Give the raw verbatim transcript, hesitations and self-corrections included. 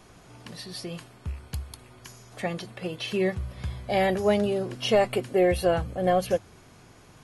This is the transit page here. And when you check it, there's an announcement.